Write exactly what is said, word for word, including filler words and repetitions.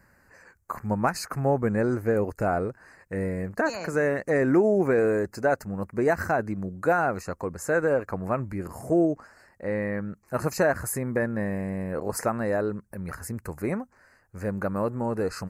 ממש כמו בנאל ואורטל, כזה העלו, ואתה יודע, תמונות ביחד עם מוגה, ושהכל בסדר, כמובן בירכו. אני חושב שהיחסים בין רוסלן אייל הם יחסים טובים, והם גם מאוד מאוד